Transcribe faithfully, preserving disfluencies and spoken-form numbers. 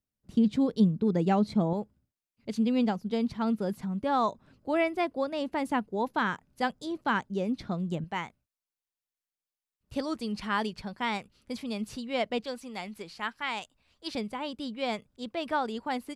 提出引渡的要求。而行政院长苏贞昌则强调，国人在国内犯下国法，将依法严惩严办。铁路警察李承翰在去年七月被郑姓男子杀害，一审嘉义地院以被告黎焕思